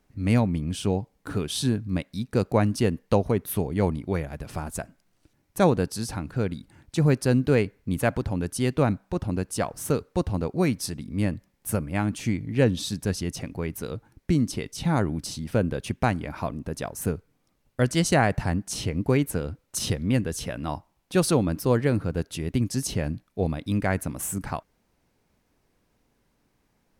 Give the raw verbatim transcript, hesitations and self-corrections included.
没有明说，可是每一个关键都会左右你未来的发展。在我的职场课里，就会针对你在不同的阶段、不同的角色、不同的位置里面，怎么样去认识这些潜规则，并且恰如其分的去扮演好你的角色。而接下来谈潜规则，前面的潜哦，就是我们做任何的决定之前，我们应该怎么思考。